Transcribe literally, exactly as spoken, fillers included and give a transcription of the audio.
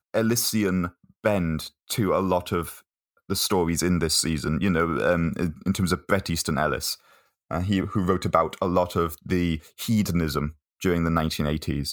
Elysian bend to a lot of the stories in this season, you know, um, in terms of Bret Easton Ellis, uh, he who wrote about a lot of the hedonism during the nineteen eighties.